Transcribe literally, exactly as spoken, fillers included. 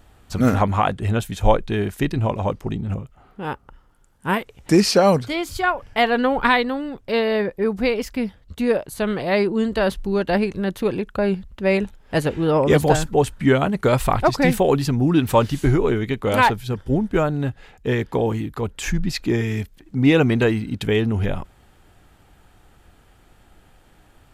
som ja. har et henholdsvis højt øh, fedtindhold og højt proteinindhold. Ja. Nej. Det er sjovt. Det er sjovt. Er der nogen, har I nogle øh, europæiske dyr, som er i udendørsbure, der helt naturligt går i dvale? Altså udover ja, vores, vores bjørne gør faktisk. Okay. De får ligesom muligheden for, de behøver jo ikke at gøre. Så, så brunbjørnene øh, går, går typisk øh, mere eller mindre i, i dvale nu her.